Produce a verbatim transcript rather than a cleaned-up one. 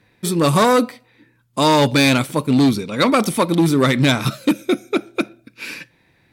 Gives him the hug. Oh man, I fucking lose it. Like I'm about to fucking lose it right now.